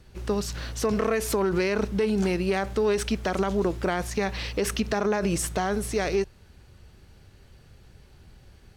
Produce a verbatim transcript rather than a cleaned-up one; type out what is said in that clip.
son resolver de inmediato, es quitar la burocracia, es quitar la distancia, es